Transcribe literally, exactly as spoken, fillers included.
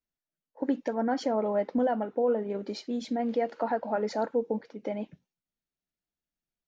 Huvitav on asjaolu, et mõlemal poolel jõudis viis mängijat kahekohalise arvupunktideni.